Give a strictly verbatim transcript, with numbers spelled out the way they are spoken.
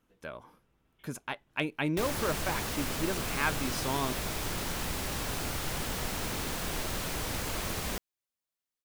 though, because I, I I know for a fact he, he doesn't have these songs.